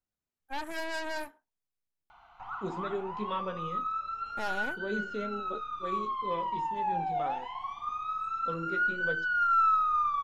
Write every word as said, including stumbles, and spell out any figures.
हाँ हाँ हाँ हाँ। उसमें जो उनकी माँ बनी है, हाँ। वही सेम, वही अ, इसमें भी उनकी माँ है, और उनके तीन बच्चे।